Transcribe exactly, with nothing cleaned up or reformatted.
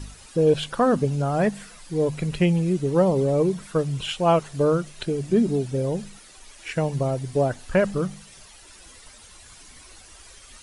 This carving knife will continue the railroad from Slouchburg to Doodleville, shown by the black pepper.